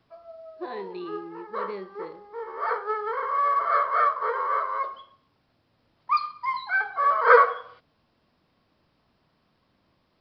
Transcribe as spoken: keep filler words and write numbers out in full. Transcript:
Honey, what is it?